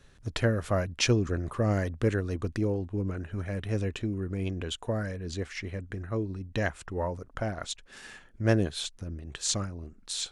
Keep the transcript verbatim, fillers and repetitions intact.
The terrified children cried bitterly, but the old woman, who had hitherto remained as quiet as if she had been wholly deaf to all that passed, menaced them into silence.